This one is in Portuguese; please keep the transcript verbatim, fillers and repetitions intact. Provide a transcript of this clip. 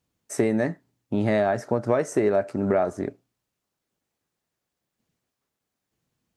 Ser, né? Em reais, quanto vai ser lá aqui no Brasil?